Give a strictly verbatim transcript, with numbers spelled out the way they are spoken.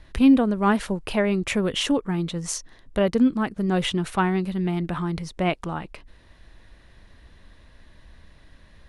Depend on the rifle carrying true at short ranges, but I didn't like the notion of firing at a man behind his back like.